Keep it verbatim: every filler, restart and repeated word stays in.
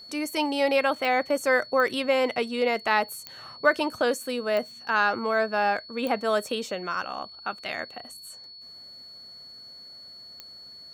Inducing neonatal therapists or, or even a unit that's working closely with uh, more of a rehabilitation model of therapists.